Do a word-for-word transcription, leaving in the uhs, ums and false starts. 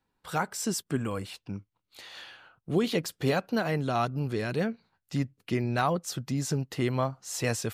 Praxis beleuchten, wo ich Experten einladen werde, die genau zu diesem Thema sehr, sehr